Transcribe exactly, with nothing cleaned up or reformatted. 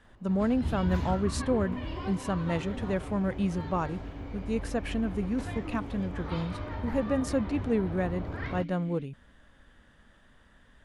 The morning found them all restored, in some measure, to their former ease of body, with the exception of the youthful captain of dragoons, who had been so deeply regretted by Dunwoodie.